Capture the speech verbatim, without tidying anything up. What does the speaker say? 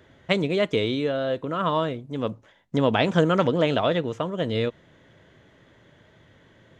thấy những cái giá trị ờ, của nó thôi, nhưng mà nhưng mà bản thân nó nó vẫn len lỏi trong cuộc sống rất là nhiều.